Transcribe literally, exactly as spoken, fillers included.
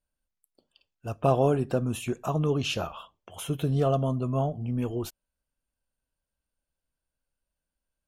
La parole est à Monsieur Arnaud Richard, pour soutenir l'amendement numéro